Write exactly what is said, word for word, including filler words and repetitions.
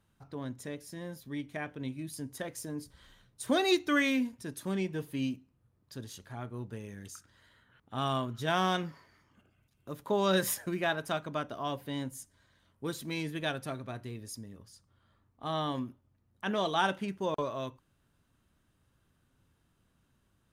On Texans, recapping the Houston Texans twenty-three to twenty defeat to the Chicago Bears. Um, John, of course, we got to talk about the offense, which means we got to talk about Davis Mills. Um, I know a lot of people are, are